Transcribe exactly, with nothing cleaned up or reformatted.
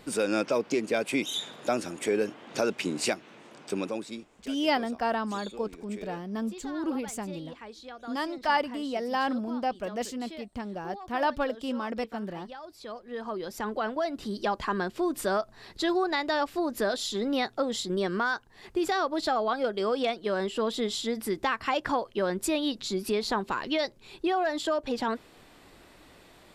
呢到店家去当场确认它的品相，什么东西。ಟೀ ಅಲಂಕಾರ ಮಾಡ್ಕೋತ ಕುಂತ್ರ ನಂಗ್ ಚೂರು ಹಿಡ್ಸಂಗಿಲ್ಲ. ನನ್ ಕಾರಿಗೆ ಎಲ್ಲಾರ್ ಮುಂದ ಪ್ರದರ್ಶನಕ್ಕಿಟ್ಟಂಗ ಥಳಪಳಕಿ ಮಾಡ್ಬೇಕಂದ್ರ知乎难道要负责十年二十年吗？底下有不少网友留言，有人说是狮子大开口，有人建议直接上法院，也有人说赔偿。